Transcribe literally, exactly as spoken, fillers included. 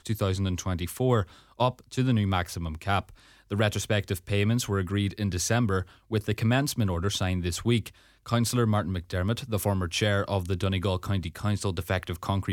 two thousand twenty-four up to the new maximum cap. The retrospective payments were agreed in December, with the commencement order signed this week. Councillor Martin McDermott, the former chair of the Donegal County Council Defective Concrete